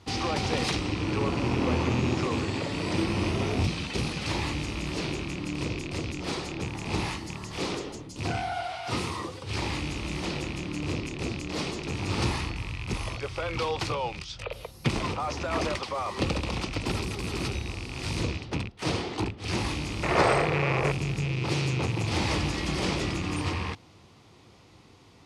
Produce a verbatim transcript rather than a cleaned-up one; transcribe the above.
Strike taken. Door right control. Defend all zones. Hostiles have the bomb.